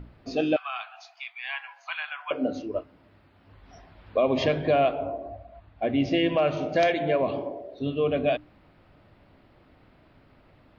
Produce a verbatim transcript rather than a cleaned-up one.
sallama da suke bayanin falalar wannan sura. Babu shakka hadisai masu tarin yawa sun zo daga